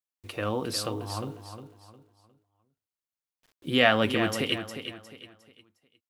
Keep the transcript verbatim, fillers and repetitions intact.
kill is so long. Yeah, like, it would ta it